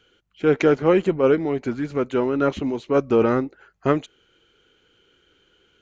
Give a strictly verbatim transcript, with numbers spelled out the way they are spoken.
شرکت‌هایی که برای محیط زیست و جامعه نقش مثبت دارند همچنین